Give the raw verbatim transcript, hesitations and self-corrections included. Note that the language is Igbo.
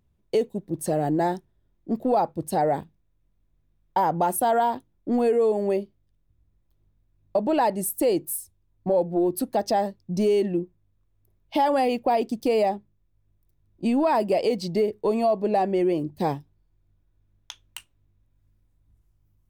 ekwupụtara na nkwuwapụtara a gbasara nnwere onwe, ọbụladị steeti ma ọ bụ otu kacha dị elu, ha enweghịkwa ikike ya. Iwu a ga-ejide onye ọbụla mere nke a.